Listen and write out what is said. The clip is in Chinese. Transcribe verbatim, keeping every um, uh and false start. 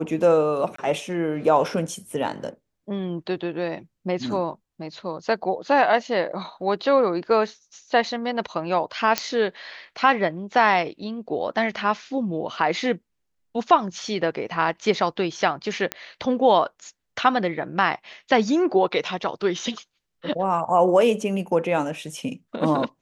我觉得还是要顺其自然的。嗯，对对对，没嗯错没错，在国在，而且哦我就有一个在身边的朋友，他是他人在英国，但是他父母还是不放弃的给他介绍对象，就是通过他们的人脉在英国给他找对象。哇哦，我也经历过这样的事情。嗯